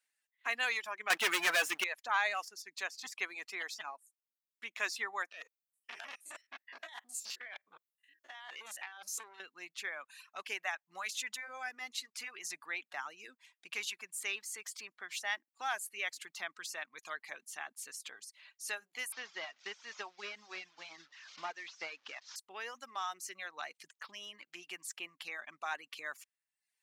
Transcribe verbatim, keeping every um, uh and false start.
I know you're talking about giving it as a gift. I also suggest just giving it to yourself because you're worth it. That's, that's true. That is absolutely true. Okay, that Moisture Duo I mentioned too is a great value because you can save sixteen percent plus the extra ten percent with our code Sad Sisters. So this is it. This is a win-win-win Mother's Day gift. Spoil the moms in your life with clean vegan skincare and body care